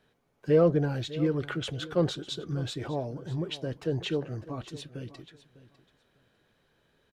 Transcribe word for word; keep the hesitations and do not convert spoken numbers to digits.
They organised yearly Christmas concerts at Mercy Hall, in which their ten children participated.